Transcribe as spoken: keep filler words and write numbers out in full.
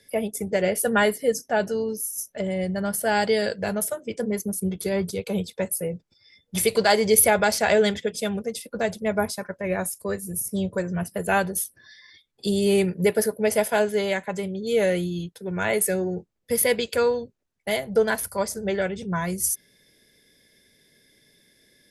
que a gente se interessa, mais resultados é, na nossa área, da nossa vida mesmo, assim, do dia a dia que a gente percebe. Dificuldade de se abaixar. Eu lembro que eu tinha muita dificuldade de me abaixar para pegar as coisas, assim, coisas mais pesadas. E depois que eu comecei a fazer academia e tudo mais, eu percebi que eu, né, dou nas costas, melhora demais.